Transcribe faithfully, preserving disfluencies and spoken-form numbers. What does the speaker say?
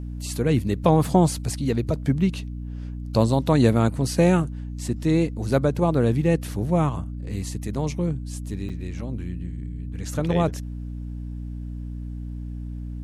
Cet artiste-là, il venait pas en France parce qu'il n'y avait pas de public. De temps en temps, il y avait un concert, c'était aux abattoirs de la Villette, faut voir. Et c'était dangereux, c'était les, les gens du, du, de l'extrême droite.